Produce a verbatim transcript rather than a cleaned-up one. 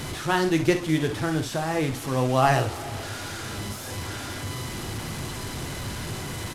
trying to get you to turn aside for a while.